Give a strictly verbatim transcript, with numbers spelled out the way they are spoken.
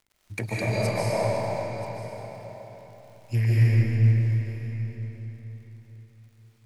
ってことなんですか？へえ。